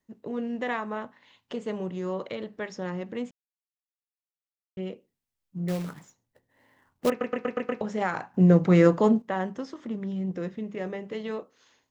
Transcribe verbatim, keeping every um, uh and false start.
un drama que se murió el personaje principal, no más. Porque, porque- porque- porque- o sea, no puedo con tanto sufrimiento. Definitivamente yo